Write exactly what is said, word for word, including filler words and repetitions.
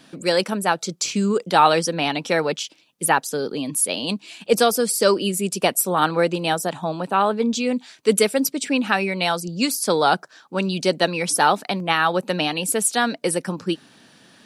It really comes out to two dollars a manicure, which is absolutely insane. It's also so easy to get salon-worthy nails at home with Olive and June. The difference between how your nails used to look when you did them yourself and now with the Mani system is a complete